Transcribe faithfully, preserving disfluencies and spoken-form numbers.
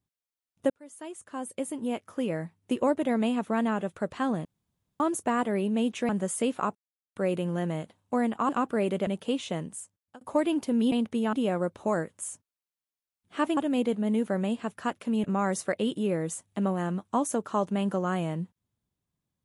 The precise cause isn't yet clear. The orbiter may have run out of propellant. Bomb's battery may drain on the safe operating limit, or in unoperated indications, according to media reports. Having automated maneuver may have cut commute Mars for eight years, M O M, also called Mangalyaan.